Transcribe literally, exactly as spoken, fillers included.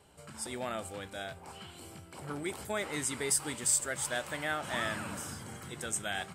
So you want to avoid that. Her weak point is you basically just stretch that thing out, and it does that.